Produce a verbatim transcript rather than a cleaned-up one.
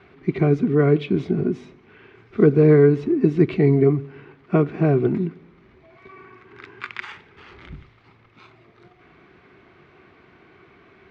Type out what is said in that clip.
because of righteousness, for theirs is the kingdom of heaven.